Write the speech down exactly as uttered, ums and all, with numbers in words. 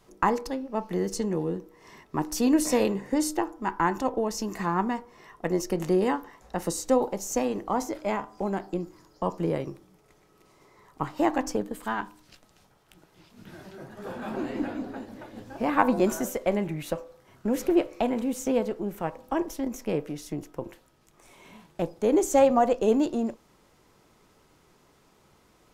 aldrig var blevet til noget. Martinus-sagen høster med andre ord sin karma, og den skal lære at forstå, at sagen også er under en oplæring. Og her går tæppet fra. Her har vi Jensens analyser. Nu skal vi analysere det ud fra et åndsvidenskabeligt synspunkt. At denne sag måtte ende i en